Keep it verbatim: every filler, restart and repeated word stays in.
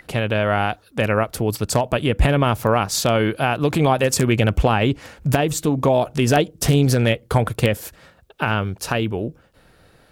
Canada uh, that are up towards the top. But yeah, Panama for us. So uh, looking like that's who we're going to play. They've still got, there's eight teams in that CONCACAF um, table.